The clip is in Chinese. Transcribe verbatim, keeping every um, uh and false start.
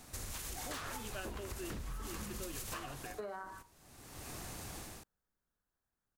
一般都是夜市都有山有水。对啊。